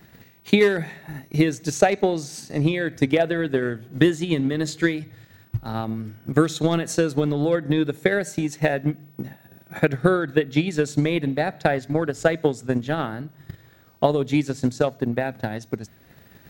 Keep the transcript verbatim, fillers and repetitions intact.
Here, his disciples and he are together. They're busy in ministry. Um, verse one, it says, when the Lord knew the Pharisees had, had heard that Jesus made and baptized more disciples than John, although Jesus himself didn't baptize, but